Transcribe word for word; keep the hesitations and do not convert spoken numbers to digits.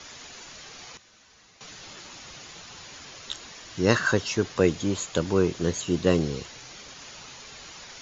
Я хочу пойти с тобой на свидание.